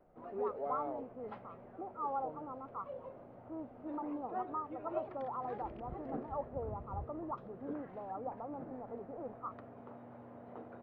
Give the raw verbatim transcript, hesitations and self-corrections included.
อยากได้เงินคืนค่ะไม่เอาอะไรทั้งนั้นนะคะคือคือมันเหนื่อยมากๆแล้วก็มาเจออะไรแบบนี้คือมันไม่โอเคอะค่ะแล้วก็ไม่อยากอยู่ที่นี่อีกแล้วอยากได้เงินคืนอยากไปอยู่ที่อื่นค่ะ